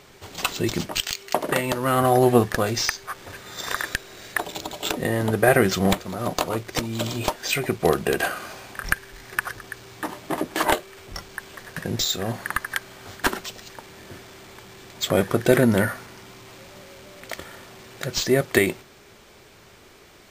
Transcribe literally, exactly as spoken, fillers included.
so you can bang it around all over the place. And the batteries won't come out like the circuit board did. And so that's why I put that in there. That's the update.